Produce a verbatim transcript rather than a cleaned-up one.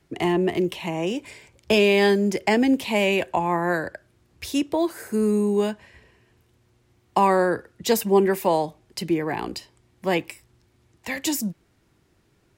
M and K. And M and K are people who are just wonderful to be around. Like, they're just